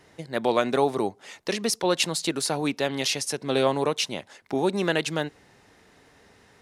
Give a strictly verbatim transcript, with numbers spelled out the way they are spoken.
nebo Land Roveru. Tržby společnosti dosahují téměř šest set milionů ročně. Původní management